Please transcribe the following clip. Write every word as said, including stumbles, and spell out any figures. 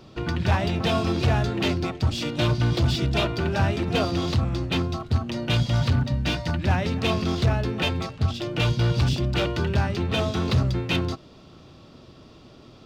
Lie down, girl, make me push it up, push it up, lie down. Lie down, girl, make me push it up, push it up, lie down.